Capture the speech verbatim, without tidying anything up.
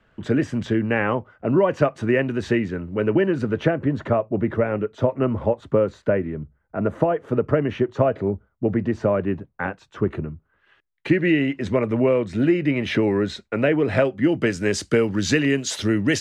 to listen to now and right up to the end of the season, when the winners of the Champions Cup will be crowned at Tottenham Hotspur Stadium and the fight for the Premiership title will be decided at Twickenham. Q B E is one of the world's leading insurers, and they will help your business build resilience through risk